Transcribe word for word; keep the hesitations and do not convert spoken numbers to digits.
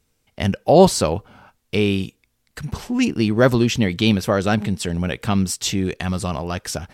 and also a completely revolutionary game as far as I'm concerned when it comes to Amazon Alexa.